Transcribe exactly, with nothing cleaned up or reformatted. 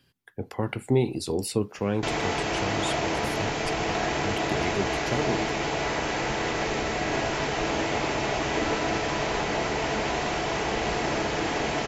A part of me is also trying to come to terms with the fact that I won't be able to travel again.